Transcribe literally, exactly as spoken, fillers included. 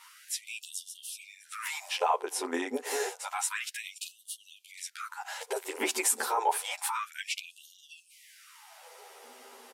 Stapel zu legen, sodass, wenn ich da irgendwie Düse packe, dass den wichtigsten Kram auf jeden Fall auf einen Stapel.